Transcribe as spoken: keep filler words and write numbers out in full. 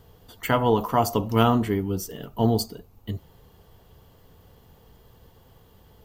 travel across the boundary was almost